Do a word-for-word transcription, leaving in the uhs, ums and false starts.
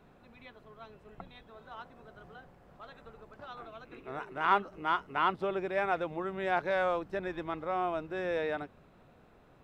நான் நான் சொல்லுகிறேன், அது முழுமையாக உச்சநீதிமன்றம் வந்து எனக்கு